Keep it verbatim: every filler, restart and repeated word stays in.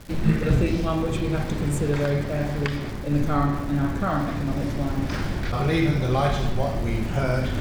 I think one which we have to consider very carefully in the current in our current economic climate. I believe in the light of what we've heard